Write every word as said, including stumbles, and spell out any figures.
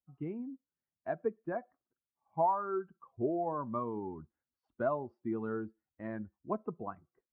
game, Epic Deck, Hardcore Mode, Spell Stealers, and What's a Blank?